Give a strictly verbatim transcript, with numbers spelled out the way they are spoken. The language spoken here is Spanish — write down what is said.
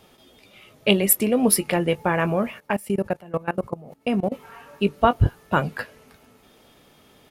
El estilo musical de Paramore ha sido catalogado como emo y pop punk.